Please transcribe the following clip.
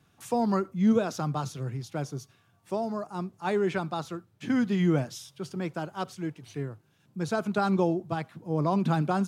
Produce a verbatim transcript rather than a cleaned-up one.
former U S ambassador, he stresses, former um, Irish ambassador to the U S, just to make that absolutely clear. Myself and Dan go back oh, a long time. Dan